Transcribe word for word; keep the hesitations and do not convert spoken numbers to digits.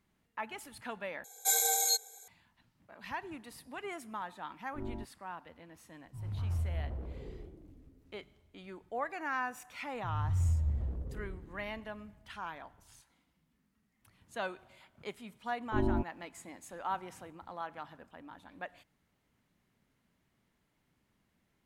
I guess it was Colbert. How do you just, what is Mahjong? How would you describe it in a sentence? And she said, it, you organize chaos through random tiles. So if you've played Mahjong, that makes sense. So obviously, a lot of y'all haven't played Mahjong. But